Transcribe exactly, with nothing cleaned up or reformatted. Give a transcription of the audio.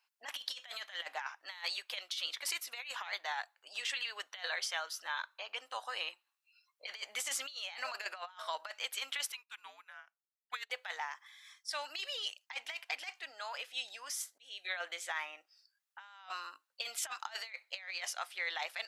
nakikita nyo talaga na you can change. Kasi it's very hard. Ah. Usually we would tell ourselves na, eh, ganito ko eh. This is me. Ano magagawa ko? But it's interesting to know na pwede pala. So maybe I'd like I'd like to know if you use behavioral design um, in some other areas of your life and